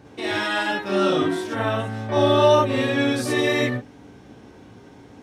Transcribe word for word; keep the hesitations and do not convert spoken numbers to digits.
Anthem, strength, all music.